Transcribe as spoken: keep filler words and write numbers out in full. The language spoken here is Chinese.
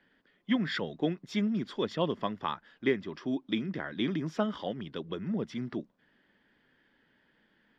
用手工精密错削的方法练就出 零点零零三毫米的文墨精度。